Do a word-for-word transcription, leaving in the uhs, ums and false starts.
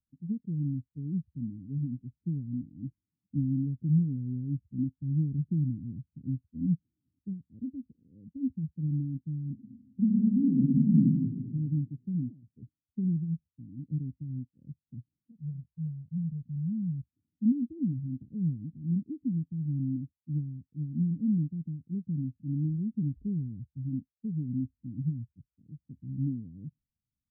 joku onnistuu istumaan johonkin suomeen, niin joku muu ei ole istunut tai juuri siinä ajassa istunut. Ja rupesi pensaastelemaan tämä jotenkin konsti tuli vastaan eri paikoissa. Ja, ja Henrikan mies. Ja mä en tunne häntä ollenkaan. Mä en ikinä tavannut ja, ja mä en ennen tätä lukemista, niin mä en ikinä kuullut, että hän puhuu mistään haastattelusta tai muualla.